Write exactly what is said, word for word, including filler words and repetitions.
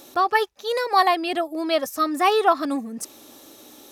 तपाईँ किन मलाई मेरो उमेर सम्झाइरहनुहुन्छ?